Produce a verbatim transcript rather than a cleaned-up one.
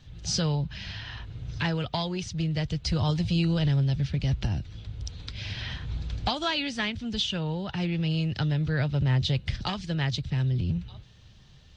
So I will always be indebted to all of you, and I will never forget that. Although I resigned from the show, I remain a member of a magic of the Magic family.